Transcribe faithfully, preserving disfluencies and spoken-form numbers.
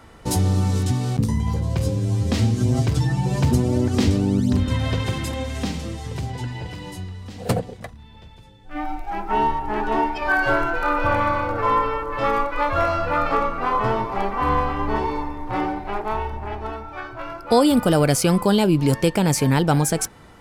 Hoy, en colaboración con la Biblioteca Nacional, vamos a